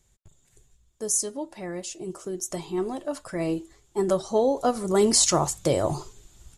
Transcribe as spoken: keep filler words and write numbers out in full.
The civil parish includes the hamlet of Cray and the whole of Langstroth Dale.